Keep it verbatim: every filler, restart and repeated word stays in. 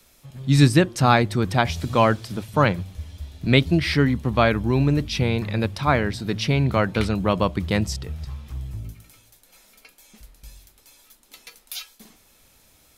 Use a zip tie to attach the guard to the frame, making sure you provide room in the chain and the tire so the chain guard doesn't rub up against it.